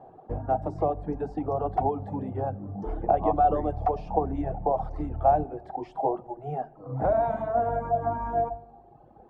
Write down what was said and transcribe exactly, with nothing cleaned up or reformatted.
نفسات میده سیگارات هول توریه. اگه مرامت خوشخولیه باختی قلبت گوشت قربونیه.